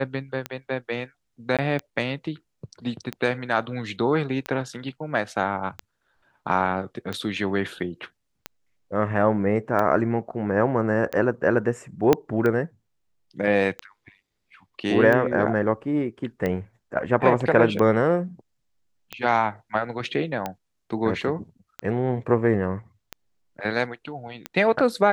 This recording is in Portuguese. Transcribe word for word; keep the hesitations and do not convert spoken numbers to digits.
bebendo, bebendo, bebendo. De repente, de ter terminado uns dois litros assim que começa a, a surgir o efeito. Ah, realmente, a, a limão com mel, mano, é- ela, ela desce boa pura, né? É, Pura é, a porque é a melhor que, que tem. Tá, já é, provasse porque ela aquela de já, banana? já, mas eu não gostei não. Tu É, tá- gostou? eu não provei, não. Ela é muito ruim. Tem outras